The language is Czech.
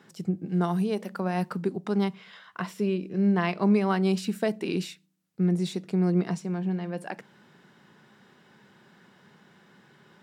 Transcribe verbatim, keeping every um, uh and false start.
Nohy je takové jakoby úplně asi najomílanější fetiš mezi všetkými ľuďmi, asi možno najviac ak-